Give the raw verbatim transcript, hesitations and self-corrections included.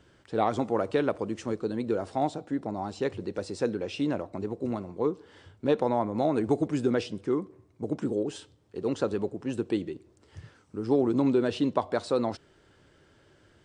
C'est la raison pour laquelle la production économique de la France a pu, pendant un siècle, dépasser celle de la Chine, alors qu'on est beaucoup moins nombreux. Mais pendant un moment, on a eu beaucoup plus de machines qu'eux, beaucoup plus grosses, et donc ça faisait beaucoup plus de P I B. Le jour où le nombre de machines par personne en